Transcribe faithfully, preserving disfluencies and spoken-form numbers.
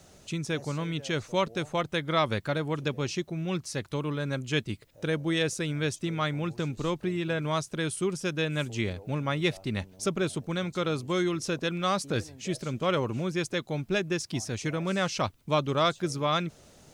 consecințe economice foarte, foarte grave, care vor depăși cu mult sectorul energetic. Trebuie să investim mai mult în propriile noastre surse de energie, mult mai ieftine. Să presupunem că războiul se termină astăzi și strâmtoarea Ormuz este complet deschisă și rămâne așa. Va dura câțiva ani